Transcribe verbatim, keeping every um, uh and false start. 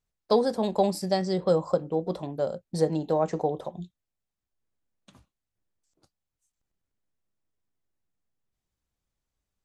都是同公司，但是会有很多不同的人，你都要去沟通。